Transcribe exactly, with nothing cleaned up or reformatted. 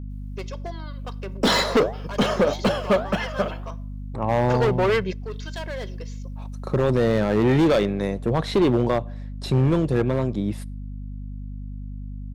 이게 조금밖에 못 먹어. 아직 시즌도 안 한 회사니까. 아, 그걸 뭘 믿고 투자를 해주겠어. 그러네. 아, 일리가 있네. 좀 확실히 뭔가 증명될 만한 게 있...